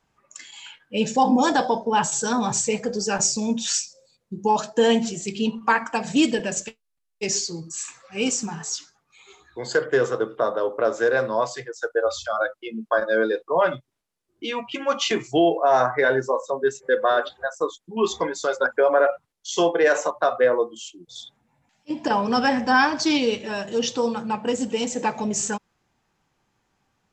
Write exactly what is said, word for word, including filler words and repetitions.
informando a população acerca dos assuntos importantes e que impactam a vida das pessoas. É isso, Márcio? Com certeza, deputada. O prazer é nosso em receber a senhora aqui no painel eletrônico. E o que motivou a realização desse debate nessas duas comissões da Câmara sobre essa tabela do SUS? Então, na verdade, eu estou na presidência da Comissão